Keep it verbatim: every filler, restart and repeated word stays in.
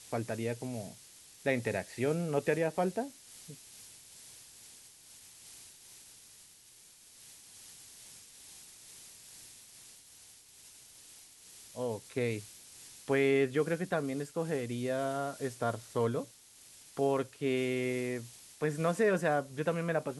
faltaría como la interacción, ¿no te haría falta? Ok, pues yo creo que también escogería estar solo, porque, pues no sé, o sea, yo también me la paso